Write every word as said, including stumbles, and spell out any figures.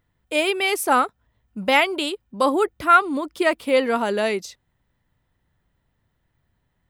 एहिमे सँ बैण्डी बहुत ठाम मुख्य खेल रहल अछि।